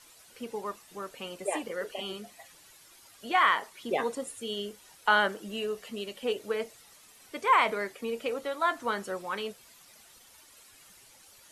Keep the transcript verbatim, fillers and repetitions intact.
people were, were paying to yeah, see. They were paying, yeah, people yeah. to see um, you communicate with the dead or communicate with their loved ones or wanting